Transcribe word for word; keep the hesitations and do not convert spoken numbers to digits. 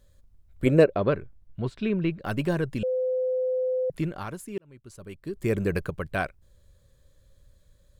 பின்னர் அவர் முஸ்லீம் லீக் அதிகாரத்தில் இருந்த அரசியலமைப்பு சபைக்கு தேர்ந்தெடுக்கப்பட்டார்.